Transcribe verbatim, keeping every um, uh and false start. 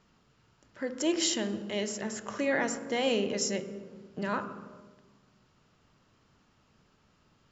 Prediction is as clear as day, is it not?